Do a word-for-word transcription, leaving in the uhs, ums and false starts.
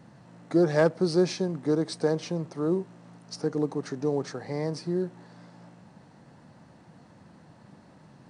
Good head position, good extension through. Let's take a look what you're doing with your hands here.